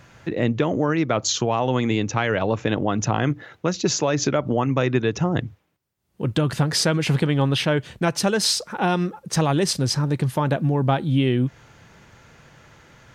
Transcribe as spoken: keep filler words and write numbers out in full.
And don't worry about swallowing the entire elephant at one time. Let's just slice it up one bite at a time. Well, Doug, thanks so much for coming on the show. Now, tell us, um, tell our listeners how they can find out more about you.